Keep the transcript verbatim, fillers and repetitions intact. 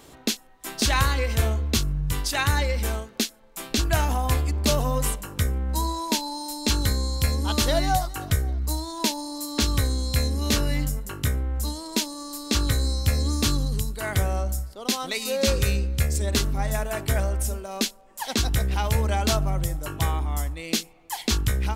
Child, child, you know how it goes. Ooh, I tell you. Ooh, girl. So lady, said if I had a girl to love, how would I love her in the morning?